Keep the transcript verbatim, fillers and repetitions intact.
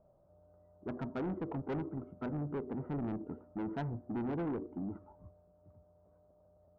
La campaña se compone principalmente de tres elementos: mensaje, dinero y optimismo.